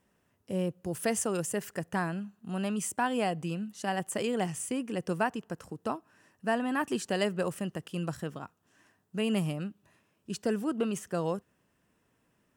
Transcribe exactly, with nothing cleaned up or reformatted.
פרופסור יוסף קטן מונה מספר יעדים שעל הצעיר להשיג לטובת התפתחותו ועל מנת להשתלב באופן תקין בחברה. ביניהם, השתלבות במסגרות,